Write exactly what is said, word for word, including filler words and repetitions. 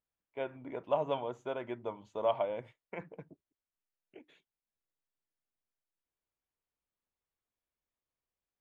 كان كانت لحظة مؤثرة جدًا بصراحة يعني.